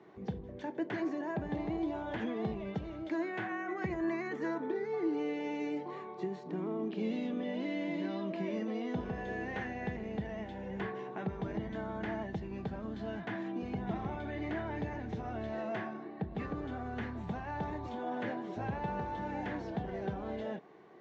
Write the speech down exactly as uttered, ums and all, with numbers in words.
Type of things that happen in your dreams. Cause you're right where you need to be. Just don't keep me, don't keep me waiting. I've been waiting all night to get closer. Yeah, you already know I got it for you. You know the vibes, know the vibes. Put it on ya.